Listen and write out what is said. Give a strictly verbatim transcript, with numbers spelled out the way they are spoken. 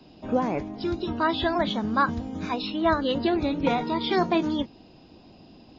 Quiet， 究竟发生了什么？还需要研究人员将设备密